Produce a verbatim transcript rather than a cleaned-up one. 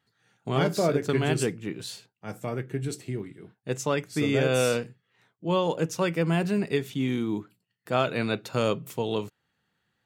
Well, I it's, thought it's it a magic just, juice. I thought it could just heal you. It's like the, so uh, well, it's like, imagine if you got in a tub full of